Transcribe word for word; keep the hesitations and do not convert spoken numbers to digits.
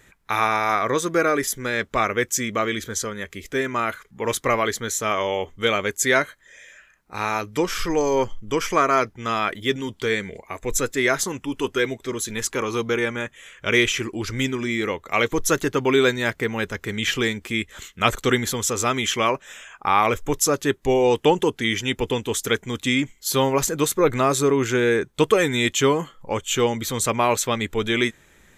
a rozoberali sme pár vecí, bavili sme sa o nejakých témach, rozprávali sme sa o veľa veciach a došlo, došla rád na jednu tému a v podstate ja som túto tému, ktorú si dneska rozoberieme, riešil už minulý rok, ale v podstate to boli len nejaké moje také myšlienky, nad ktorými som sa zamýšľal, ale v podstate po tomto týždni, po tomto stretnutí som vlastne dospel k názoru, že toto je niečo, o čom by som sa mal s vami podeliť.